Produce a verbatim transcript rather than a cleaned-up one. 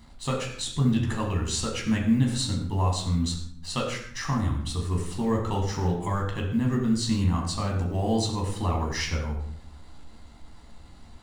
Such splendid colors, such magnificent blossoms, such triumphs of the floricultural art had never been seen outside the walls of a flower show.